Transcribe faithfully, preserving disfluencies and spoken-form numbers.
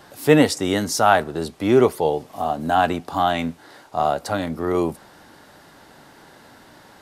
finish the inside with this beautiful uh, knotty pine uh, tongue and groove.